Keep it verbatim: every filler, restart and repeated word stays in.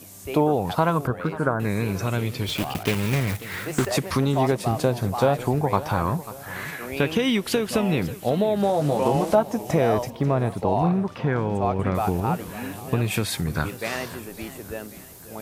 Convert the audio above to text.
또 사랑을 베풀 줄 아는 사람이 될 수 있기 때문에 그 집 분위기가 진짜 진짜 좋은 것 같아요. 자, 케이 육사육삼 님, 어머어머어머 너무 따뜻해, 듣기만 해도 너무 행복해요 라고 보내주셨습니다.